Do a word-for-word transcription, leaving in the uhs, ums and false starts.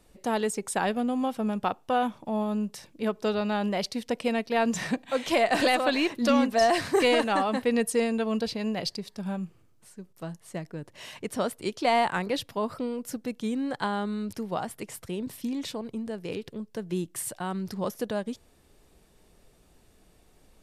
digitale Sexualübernummer von meinem Papa und ich habe da dann einen Neistifter kennengelernt. Okay, also gleich verliebt Liebe. Und genau, und bin jetzt in der wunderschönen Neustift daheim. Super, sehr gut. Jetzt hast du eh gleich angesprochen zu Beginn, ähm, du warst extrem viel schon in der Welt unterwegs. Ähm, du hast ja da richtig